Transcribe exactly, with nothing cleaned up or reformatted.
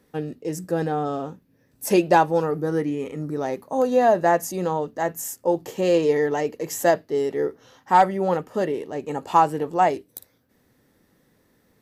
is gonna take that vulnerability and be like, oh yeah, that's, you know, that's okay, or like accepted, or however you want to put it, like in a positive light.